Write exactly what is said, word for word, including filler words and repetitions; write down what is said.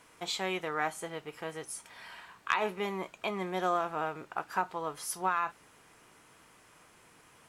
I show you the rest of it because it's I've been in the middle of a, a couple of swaps.